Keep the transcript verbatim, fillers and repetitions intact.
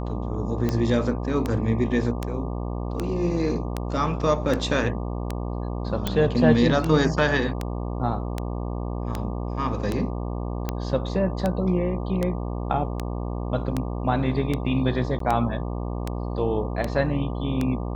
तुम ऑफिस भी जा सकते हो, घर में भी रह सकते हो। तो ये काम तो आपका अच्छा है। हाँ, सबसे लेकिन अच्छा मेरा चीज तो ये। ऐसा है। हाँ। हाँ हाँ, बताइए। सबसे अच्छा तो ये है कि लाइक आप मतलब मान लीजिए कि तीन बजे से काम है, तो ऐसा नहीं कि